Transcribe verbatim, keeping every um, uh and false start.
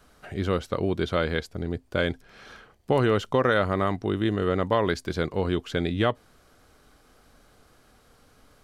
isoista uutisaiheista, nimittäin Pohjois-Koreahan ampui viime yönä ballistisen ohjuksen ja